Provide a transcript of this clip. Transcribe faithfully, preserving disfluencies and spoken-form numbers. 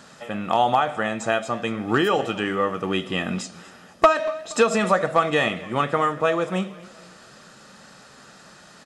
and all my friends have something real to do over the weekends. But still seems like a fun game. You want to come over and play with me?